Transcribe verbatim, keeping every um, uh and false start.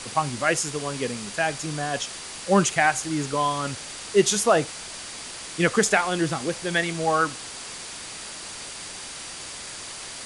Roppongi Vice is the one getting the tag team match. Orange Cassidy is gone. It's just like, you know, Chris Statlander's not with them anymore.